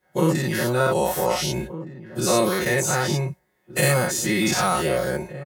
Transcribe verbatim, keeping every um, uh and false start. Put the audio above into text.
und die Kinder forschen, besondere Kennzeichen, M C H R N.